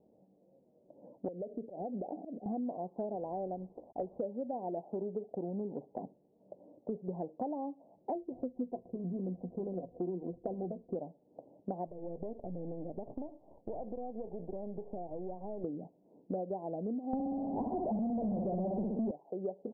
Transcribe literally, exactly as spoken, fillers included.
والتي تعد أحد أهم آثار العالم الشاهدة على حروب القرون الوسطى. تشبه القلعة أي حصن تقليدي من فصول العصور الوسطى المبكرة، مع بوابات أمامية ضخمة وأبراج وجدران دفاعية عالية، ما جعل منها أحد أهم المزارات السياحية في